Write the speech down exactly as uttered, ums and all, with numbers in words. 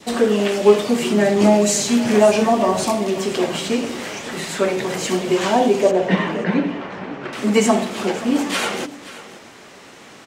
Que l'on retrouve finalement aussi plus largement dans l'ensemble des métiers qualifiés, que ce soit les professions libérales, les cadres de la publique ou des entreprises.